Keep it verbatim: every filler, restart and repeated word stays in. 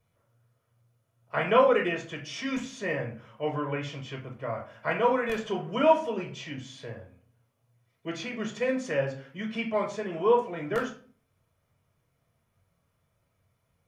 I know what it is to choose sin over relationship with God. I know what it is to willfully choose sin, which Hebrews ten says, you keep on sinning willfully. And there's